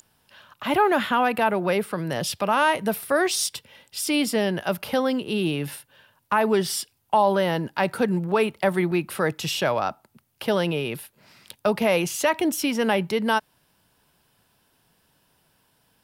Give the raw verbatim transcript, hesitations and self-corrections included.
I don't know how I got away from this, but I the first season of Killing Eve, I was all in. I couldn't wait every week for it to show up. Killing Eve. Okay, second season, I did not.